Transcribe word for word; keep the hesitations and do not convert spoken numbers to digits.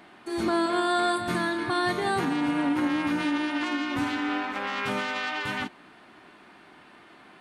Sembahkan padamu.